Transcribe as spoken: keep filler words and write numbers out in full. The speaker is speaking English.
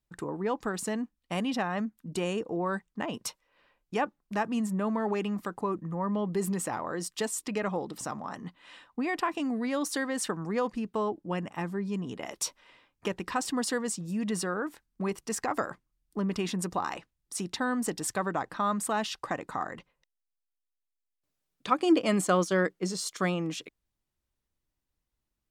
to a real person anytime, day or night. Yep, that means no more waiting for, quote, normal business hours just to get a hold of someone. We are talking real service from real people whenever you need it. Get the customer service you deserve with Discover. Limitations apply. See terms at discover.com slash credit card. Talking to Ann Selzer is a strange